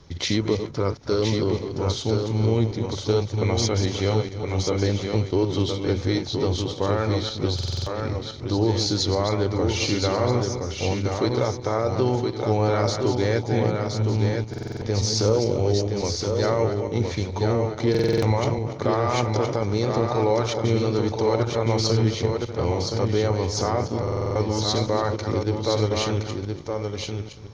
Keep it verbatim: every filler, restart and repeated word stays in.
Curitiba, tratando um assunto muito importante para a nossa região, juntamente com todos os prefeitos dos parnos, doces, vale, Bastiral, onde foi tratado com Erasto Guedes, extensão ou material, enfim, como o que chamar, para tratamento oncológico em União da Vitória para a nossa região. Então, está bem avançado. A Lúcia Embarque, deputado Alexandre.